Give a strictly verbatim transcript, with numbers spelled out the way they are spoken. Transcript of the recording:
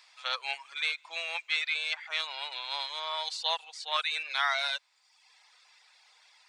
فأهلكوا بريح صرصر عاتية